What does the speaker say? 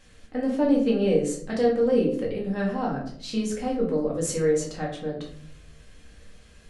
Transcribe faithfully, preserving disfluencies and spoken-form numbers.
And the funny thing is, I don't believe that in her heart she is capable of a serious attachment.